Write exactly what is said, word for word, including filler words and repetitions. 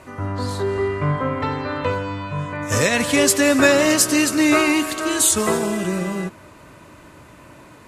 Έρχεστε μες στις νύχτιες ώρες